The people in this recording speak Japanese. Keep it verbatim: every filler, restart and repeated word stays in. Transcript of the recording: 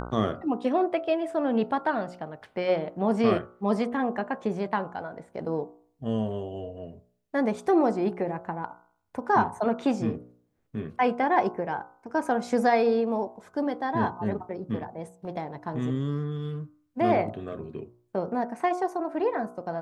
はい。でも基本的にそのにパターンしかなくて、文字、はい。文字単価か記事単価なんですけど、おー。なんで一文字いくらからとか、うん。その記事うん。うん。書いたらいくらとか、その取材も含めたら、うん。うん。まるまるいくらうん。ですみたいなう感じ。ーん。なるほで、ど、なるほど。そう、なんか最初そのフリーランスとかだ